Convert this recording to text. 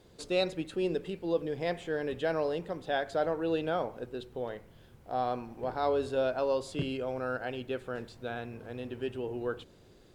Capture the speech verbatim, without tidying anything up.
stands between the people of New Hampshire and a general income tax, I don't really know at this point. Um, well, how is a L L C owner any different than an individual who works